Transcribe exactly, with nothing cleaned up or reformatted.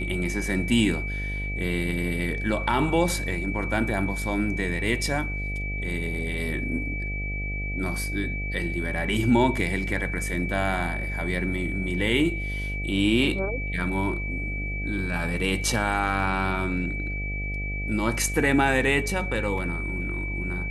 en ese sentido. Eh, los, ambos, es importante, ambos son de derecha. Eh, nos, el liberalismo, que es el que representa Javier Milei, y uh-huh. digamos la derecha, no extrema derecha, pero bueno,